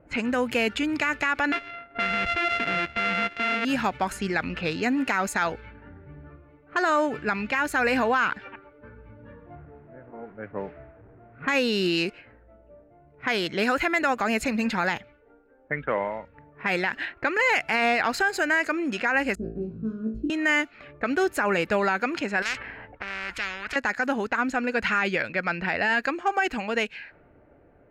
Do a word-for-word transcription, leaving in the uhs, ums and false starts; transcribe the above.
請到嘅專家嘉賓，醫學博士林奇恩教授。Hello， 林教授你好啊！你好，你好。係係你好，聽唔聽到我講嘢清唔清楚呢？清楚。係啦，咁咧誒，我相信咧，咁而家咧其實夏天咧，咁都就嚟到啦。咁其實咧誒、呃，就即係大家都好擔心呢個太陽嘅問題啦。咁可唔可以同我哋